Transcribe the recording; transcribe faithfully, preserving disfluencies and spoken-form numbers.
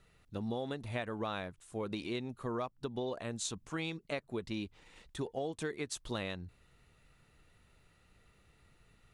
The moment had arrived for the incorruptible and supreme equity to alter its plan.